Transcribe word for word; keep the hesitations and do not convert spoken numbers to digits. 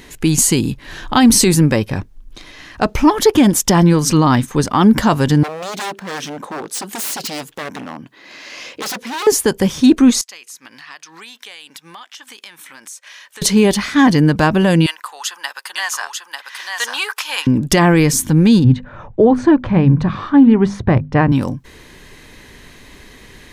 B C. I'm Susan Baker. A plot against Daniel's life was uncovered in the Medo-Persian courts of the city of Babylon. It appears that the Hebrew statesman had regained much of the influence that he had had in the Babylonian court of Nebuchadnezzar. The new king, Darius the Mede, also came to highly respect Daniel.